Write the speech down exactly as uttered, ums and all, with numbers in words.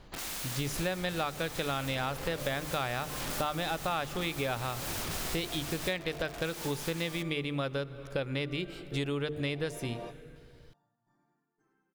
जिसलै मैं लाकर चलाने आस्तै बैंक आया तां मैं हताश होई गेआ हा ते इक घैंटे तक्कर कुसै ने बी मेरी मदद करने दी जरूरत नेईं दस्सी।